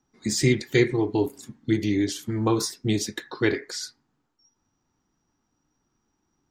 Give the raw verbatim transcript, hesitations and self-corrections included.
received favorable reviews from most music critics.